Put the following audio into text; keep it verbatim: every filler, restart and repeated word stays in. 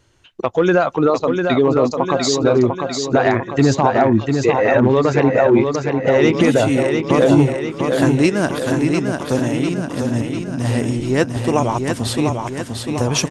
فكل ده كل ده اصلا كل ده تيجي مثلا فقط سيناريو، لا يعني الدنيا صعبه قوي، الموضوع ده غريب قوي. ليه كده؟ خلينا خلينا مقتنعين ان النهائيات بتلعب على التفاصيل. انت يا باشا